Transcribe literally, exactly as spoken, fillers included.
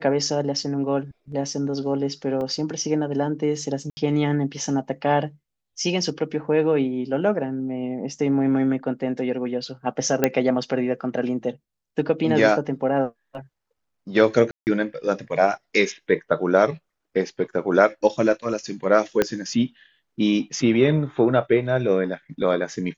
cabeza, le hacen un gol, le hacen dos goles, pero siempre siguen adelante, se las ingenian, empiezan a atacar, siguen su propio juego y lo logran. Me, estoy muy, muy, muy contento y orgulloso, a pesar de que hayamos perdido contra el Inter. ¿Tú qué opinas de esta Ya, temporada? yo creo que ha sido una, una temporada espectacular, espectacular. Ojalá todas las temporadas fuesen así. Y si bien fue una pena lo de la, lo de la semifinal,